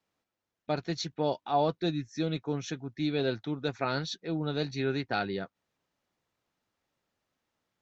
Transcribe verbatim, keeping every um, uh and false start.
Partecipò a otto edizioni consecutive del Tour de France e una del Giro d'Italia.